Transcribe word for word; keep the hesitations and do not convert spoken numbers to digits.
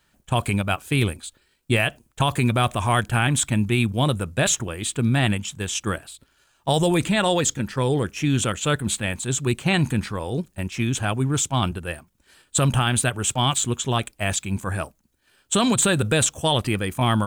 talking about feelings. Yet, talking about the hard times can be one of the best ways to manage this stress. Although we can't always control or choose our circumstances, we can control and choose how we respond to them. Sometimes that response looks like asking for help. Some would say the best quality of a farmer